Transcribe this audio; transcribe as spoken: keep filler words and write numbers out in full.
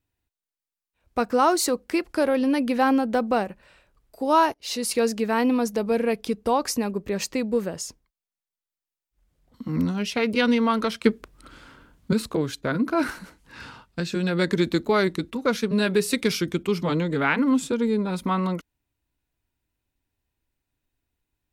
Paklausiau, kaip Karolina gyvena dabar, kuo šis jos gyvenimas dabar yra kitoks negu prieš tai buvęs. Na, šiai dienai man kažkaip visko užtenka. Aš jau nebekritikuoju kitų, kažkaip nebesikišu kitų žmonių gyvenimus irgi, nes man